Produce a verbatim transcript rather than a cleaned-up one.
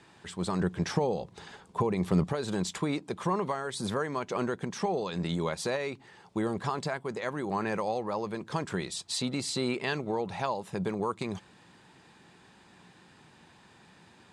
was under control. Quoting from the president's tweet, "The coronavirus is very much under control in the U S A. We are in contact with everyone at all relevant countries. C D C and World Health have been working